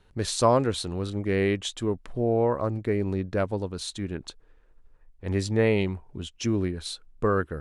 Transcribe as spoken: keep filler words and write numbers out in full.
Miss Saunderson was engaged to a poor, ungainly devil of a student, and his name was Julius Burger.